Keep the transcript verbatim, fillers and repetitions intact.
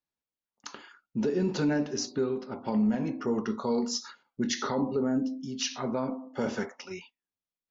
The Internet is built upon many protocols which complement each other perfectly.